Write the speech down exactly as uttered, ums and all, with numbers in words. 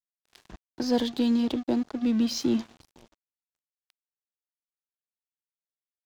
за рождение ребенка би би си